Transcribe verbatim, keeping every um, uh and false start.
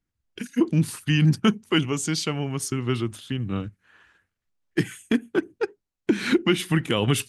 Um fino, depois vocês chamam uma cerveja de fino, não é? Mas porquê? Há uma,